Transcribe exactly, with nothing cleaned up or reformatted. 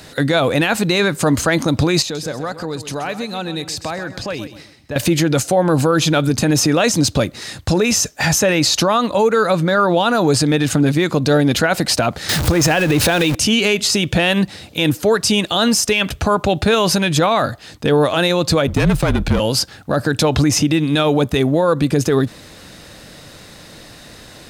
ago. An affidavit from Franklin Police shows that Rucker was driving on an expired plate that featured the former version of the Tennessee license plate. Police said a strong odor of marijuana was emitted from the vehicle during the traffic stop. Police added they found a T H C pen and fourteen unstamped purple pills in a jar. They were unable to identify the pills. Rucker told police he didn't know what they were because they were